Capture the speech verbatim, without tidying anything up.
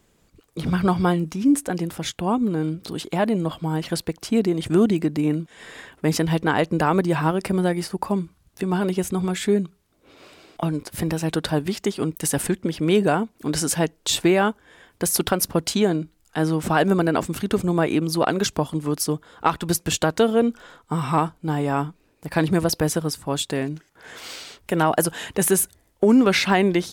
Ich mache nochmal einen Dienst an den Verstorbenen. So, ich ehre den nochmal, ich respektiere den, ich würdige den. Wenn ich dann halt einer alten Dame die Haare kämme, sage ich so, komm, wir machen dich jetzt nochmal schön. Und finde das halt total wichtig und das erfüllt mich mega. Und es ist halt schwer, das zu transportieren. Also vor allem, wenn man dann auf dem Friedhof nur mal eben so angesprochen wird, so, ach, du bist Bestatterin? Aha, naja, da kann ich mir was Besseres vorstellen. Genau, also das ist unwahrscheinlich